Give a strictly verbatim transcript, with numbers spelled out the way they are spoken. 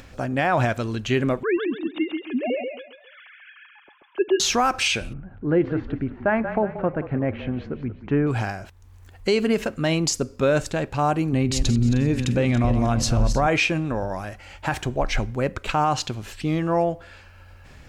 They now have a legitimate... Disruption leads us to be thankful for the connections that we do have. Even if it means the birthday party needs to move to being an online celebration, or I have to watch a webcast of a funeral,